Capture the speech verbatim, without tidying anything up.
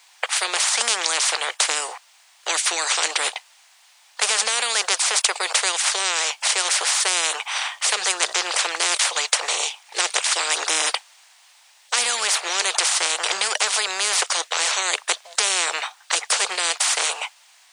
from a singing lesson or two, or four hundred. Because not only did Sister Bertrille fly, she also sang, something that didn't come naturally to me, not that flying did. I'd always wanted to sing and knew every musical by heart, but damn, I could not sing.